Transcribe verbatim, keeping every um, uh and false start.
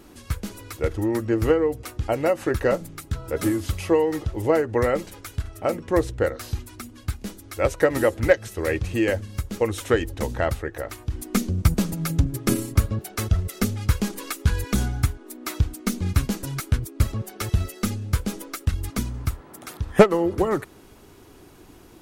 that we will develop an Africa that is strong, vibrant, and prosperous. That's coming up next right here on Straight Talk Africa. Hello, welcome.